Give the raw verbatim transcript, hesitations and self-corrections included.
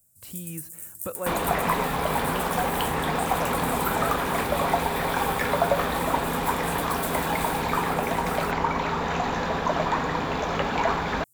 tease, but like